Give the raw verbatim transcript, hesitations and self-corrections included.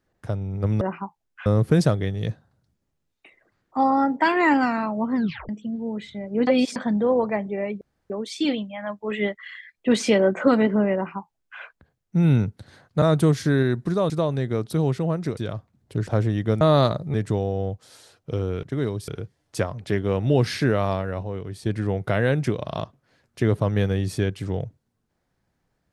看能不能的好。嗯分享给你。嗯，当然啦，我很喜欢听故事，尤其很多我感觉游戏里面的故事就写的特别特别的好。嗯，那就是不知道知道那个《最后生还者》啊，就是它是一个那那种呃这个游戏讲这个末世啊，然后有一些这种感染者啊这个方面的一些这种